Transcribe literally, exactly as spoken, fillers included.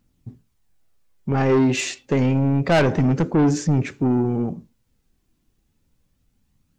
Mas tem, cara, tem muita coisa assim, tipo.